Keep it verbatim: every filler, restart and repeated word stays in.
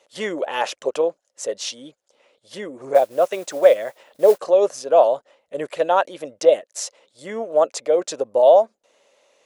"You, Ashputtel," said she, "you who have nothing to wear, no clothes at all, and who cannot even dance, you want to go to the ball?"